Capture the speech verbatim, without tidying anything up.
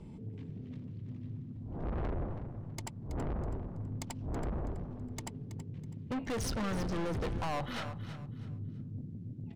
I think this one is a little bit off.